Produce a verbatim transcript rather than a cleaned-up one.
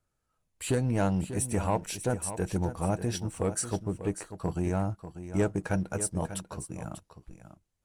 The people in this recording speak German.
Pjöngjang ist die Hauptstadt der Demokratischen Volksrepublik Korea, eher bekannt als Nordkorea.